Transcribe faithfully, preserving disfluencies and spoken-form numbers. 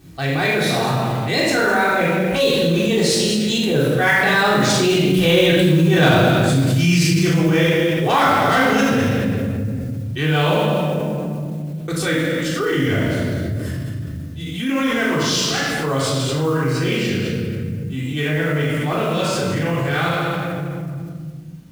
like Microsoft, and then turn around and go, hey, can we get a sneak peek of Crackdown or State of Decay, or can we get a, some keys to give away? Why? Why would they? You know? It's like, screw you guys. You don't even have respect for us as an organization. You're going to make fun of us if we don't have